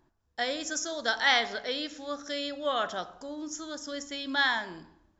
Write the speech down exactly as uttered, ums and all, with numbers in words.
Its sold as F. Hayward公司 C C Man。